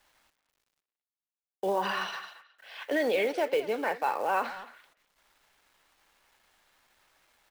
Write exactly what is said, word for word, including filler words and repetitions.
哇，那您是在北京买房了？